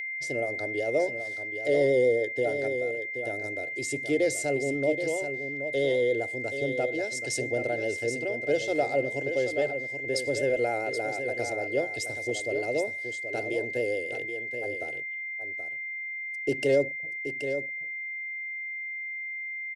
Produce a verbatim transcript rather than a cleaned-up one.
Si no lo han cambiado, si no lo han cambiado eh, te va a encantar, eh, te va a encantar. Y si quieres algún si quieres otro, algún otro eh, la Fundación eh, Tapias, la Fundación que se encuentra Tapias, en el centro, pero eso la, a lo mejor lo puedes ver después de ver la, la, la, la Casa Batlló, que está justo al lado, también te va a encantar. Y creo, y creo